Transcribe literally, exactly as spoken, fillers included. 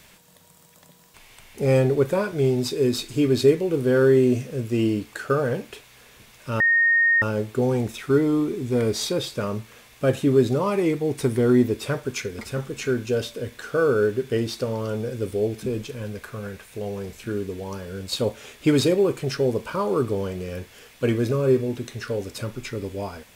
And what that means is he was able to vary the current uh, uh, going through the system, but he was not able to vary the temperature. The temperature just occurred based on the voltage and the current flowing through the wire. And so he was able to control the power going in, but he was not able to control the temperature of the wire.